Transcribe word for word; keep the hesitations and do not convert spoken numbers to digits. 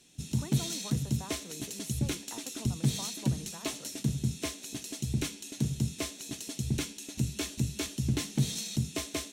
Quince only works with factories that use safe, ethical, and responsible manufacturing.